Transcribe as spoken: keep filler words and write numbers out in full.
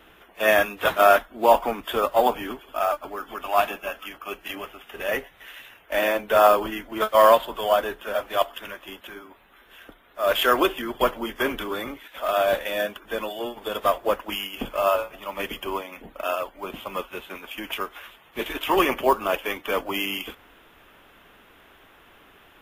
And uh, welcome to all of you. Uh, we're, we're delighted that you could be with us today. And uh, we, we are also delighted to have the opportunity to uh, share with you what we've been doing uh, and then a little bit about what we uh, you know, may be doing uh, with some of this in the future. It's, it's really important, I think, that we